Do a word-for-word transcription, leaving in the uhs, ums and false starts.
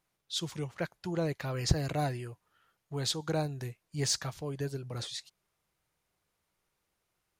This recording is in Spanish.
Sufrió fractura de cabeza de radio, hueso grande y escafoides del brazo izquierdo.